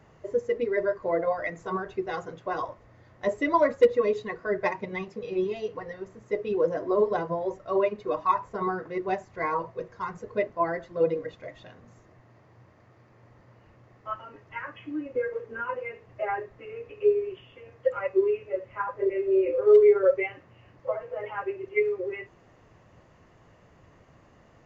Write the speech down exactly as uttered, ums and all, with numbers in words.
Mississippi River corridor in summer two thousand twelve. A similar situation occurred back in nineteen eighty-eight when the Mississippi was at low levels owing to a hot summer Midwest drought with consequent barge loading restrictions. Um, actually, there was not as, as big a shift, I believe, as happened in the earlier event. Part of that having to do with